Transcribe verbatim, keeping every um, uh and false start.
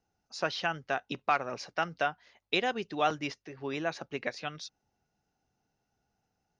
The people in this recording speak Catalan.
seixanta i part dels setanta era habitual distribuir les aplicacions